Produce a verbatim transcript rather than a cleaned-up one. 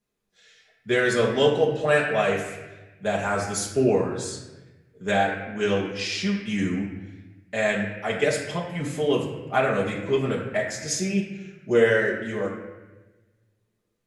There's a local plant life that has the spores that will shoot you and I guess pump you full of, I don't know, the equivalent of ecstasy, where you're